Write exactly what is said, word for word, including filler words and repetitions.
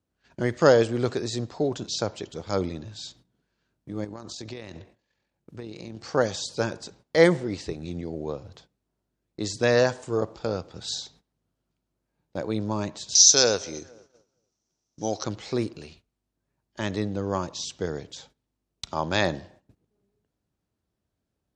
And we pray as we look at this important subject of holiness, we may once again be impressed that everything in your word is there for a purpose, that we might serve you more completely and in the right spirit. Amen.